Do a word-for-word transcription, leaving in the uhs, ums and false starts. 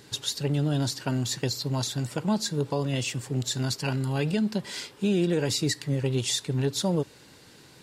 распространено иностранным средством массовой информации, выполняющим функции иностранного агента и или российским юридическим лицом.